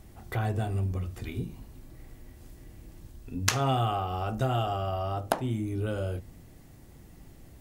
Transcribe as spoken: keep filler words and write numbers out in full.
कायदा number three, धा धा तीर